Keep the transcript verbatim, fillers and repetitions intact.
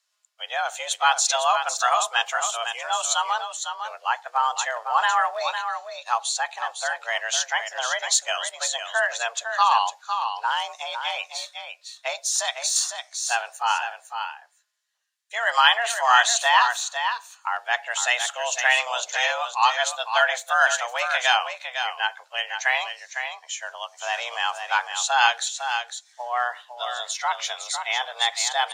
We do have a few spots still open for host mentors, so if you know someone who would like to volunteer one hour a week to help second and third graders strengthen their reading skills, please encourage them to call nine eight eight, eight six seven five. A few reminders for our staff. Our Vector Safe Schools training was due August the thirty-first, a week ago. If you've not completed your training, make sure to look for that email from Doctor Suggs for those instructions and a next steps